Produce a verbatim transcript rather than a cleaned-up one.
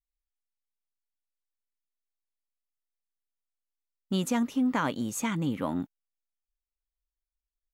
你将听到以下内容：